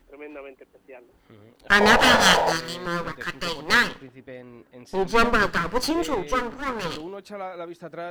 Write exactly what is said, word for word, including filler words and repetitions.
tremendamente especial。啊，那当然了，你们我可得耐。我根本搞不清楚状况呢。